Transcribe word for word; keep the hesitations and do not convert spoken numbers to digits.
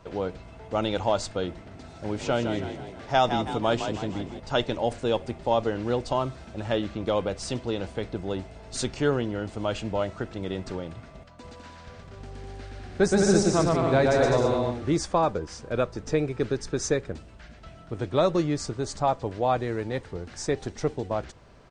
Network running at high speed, and we've shown you how the information can be taken off the optic fibre in real time and how you can go about simply and effectively securing your information by encrypting it end to end. Businesses are pumping data along these fibres at up to ten gigabits per second, with the global use of this type of wide area network set to triple by